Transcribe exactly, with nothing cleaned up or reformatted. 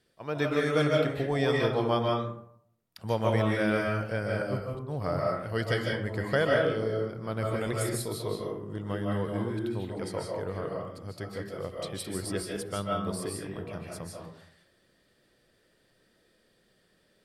Ja, men det beror ju väldigt mycket på igen vad man, vad man vill eh, uppnå här. Jag har ju tänkt mycket själv. Man är journalist och så, så vill man ju nå ut med olika saker. Och har, har tyckt att det har varit historiskt jättespännande att se om man kan liksom